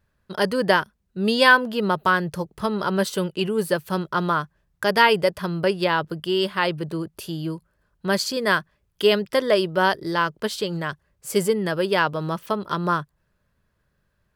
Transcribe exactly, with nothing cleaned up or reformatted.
ꯑꯗꯨꯗ ꯃꯤꯌꯥꯝꯒꯤ ꯃꯄꯥꯟ ꯊꯣꯛꯐꯝ ꯑꯃꯁꯨꯡ ꯏꯔꯨꯖꯐꯝ ꯑꯃ ꯀꯗꯥꯏꯗ ꯊꯝꯕ ꯌꯥꯕꯒꯦ ꯍꯥꯏꯕꯗꯨ ꯊꯤꯌꯨ, ꯃꯁꯤꯅ ꯀꯦꯝꯞꯇ ꯂꯩꯕ ꯂꯥꯛꯄꯁꯤꯡꯅ ꯁꯤꯖꯤꯟꯅꯕ ꯌꯥꯕ ꯃꯐꯝ ꯑꯃ